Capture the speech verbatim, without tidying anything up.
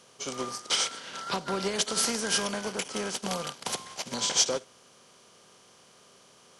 Pa bolje je što si izašao nego da ti je već mora. Znaš šta?